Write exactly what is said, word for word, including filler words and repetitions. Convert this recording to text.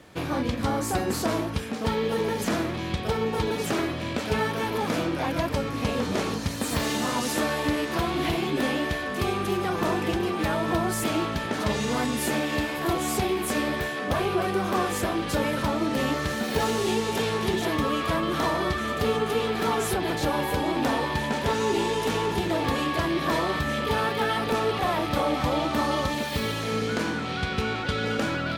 學年學新歲，蹦蹦蹦唱，蹦蹦蹦唱，家家高興，大家恭喜你，齊賀歲恭喜你，天天都好景點有好事，鴻運至，福星至，位位都開心最好了，今年天天將會更好，天天開心不再苦惱，今年天天都會更好，家家都得到好報。